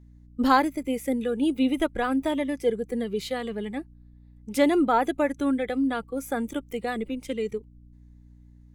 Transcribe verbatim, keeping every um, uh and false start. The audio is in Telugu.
భారతదేశంలోని వివిధ ప్రాంతాలలో జరుగుతున్న విషయాల వలన జనం బాధపడుతూండటం నాకు సంతృప్తిగా అనిపించలేదు.